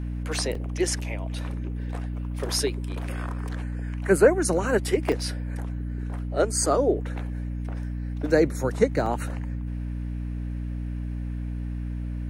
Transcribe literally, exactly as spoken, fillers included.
percent discount from SeatGeek, because there was a lot of tickets unsold the day before kickoff.